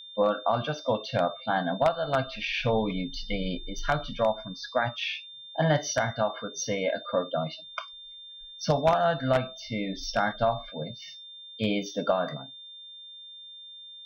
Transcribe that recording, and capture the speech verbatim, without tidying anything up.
but I'll just go to our plan. And what I'd like to show you today is how to draw from scratch. And let's start off with, say, a curved item. So what I'd like to start off with is the guideline.